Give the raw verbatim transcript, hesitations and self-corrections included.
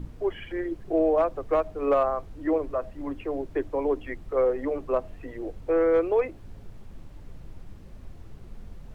și o altă clasă la Ion Vlasiu, Liceul Tehnologic Ion Vlasiu. Noi